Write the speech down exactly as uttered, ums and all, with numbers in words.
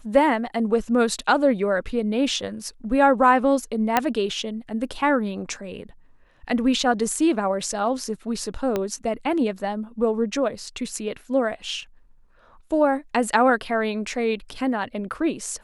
them and with most other European nations, we are rivals in navigation and the carrying trade, and we shall deceive ourselves if we suppose that any of them will rejoice to see it flourish. For, as our carrying trade cannot increase,